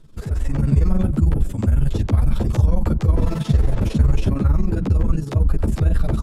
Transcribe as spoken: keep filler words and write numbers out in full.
פססים ענים על הגוף, אומרת שבא לך למחוק הכל, לשבת בשמש העולם גדול, לזרוק את עצמך על